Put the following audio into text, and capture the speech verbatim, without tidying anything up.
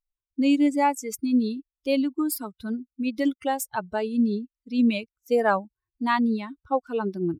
नैरोजा जिस्निनि तेलुगु सावथुन middle class आब्बायीनि remake जेराव नानीआ फाव खालामदोंमोन।